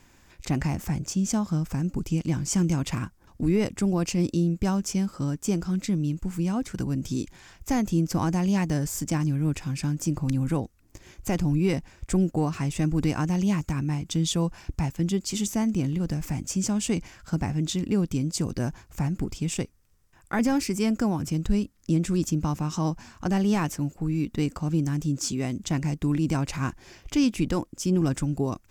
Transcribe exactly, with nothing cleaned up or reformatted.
展开反倾销和反补贴两项调查。五月，中国称因标签和健康证明不符要求的问题，暂停从澳大利亚的四家牛肉厂商进口牛肉。在同月，中国还宣布对澳大利亚大麦征收 百分之七十三点六 的反倾销税和 百分之六点九 的反补贴税。而将时间更往前推，年初疫情爆发后，澳大利亚曾呼吁对 COVID 十九 起源展开独立调查，这一举动激怒了中国。